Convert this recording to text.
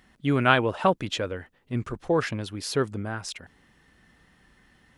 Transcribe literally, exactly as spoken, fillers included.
You and I will help each other in proportion as we serve the Master.